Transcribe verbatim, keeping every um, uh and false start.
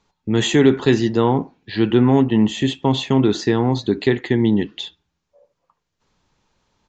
Monsieur le président, je demande une suspension de séance de quelques minutes.